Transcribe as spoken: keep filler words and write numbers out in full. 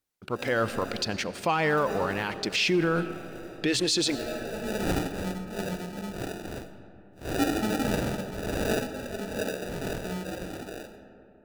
prepare for a potential fire or an active shooter. Businesses in